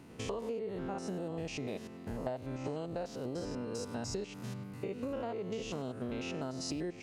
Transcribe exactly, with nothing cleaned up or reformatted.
Located in Pottsville, Michigan, I'm glad you joined us and listened to this message. If you would like additional information on Cedar